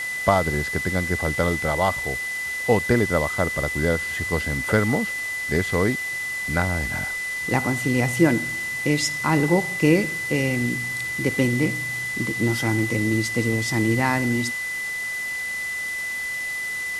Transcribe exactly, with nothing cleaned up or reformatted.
padres que tengan que faltar al trabajo o teletrabajar para cuidar a sus hijos enfermos, de eso hoy nada de nada. La conciliación es algo que eh, depende de, no solamente del Ministerio de Sanidad, del Ministerio